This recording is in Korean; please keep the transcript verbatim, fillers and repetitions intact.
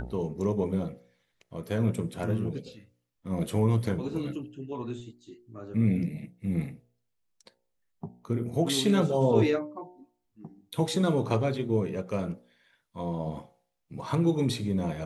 또 물어보면 어, 대응을 좀 음, 잘해주거든. 그치. 어, 좋은 호텔 거기서도 물어보면. 좀 정보를 얻을 수 있지. 맞아, 맞아. 음, 음. 그리고 그리고 혹시나 우리가 숙소 뭐 예약하고, 음, 혹시나 뭐 가가지고 약간 어, 뭐 한국 음식이나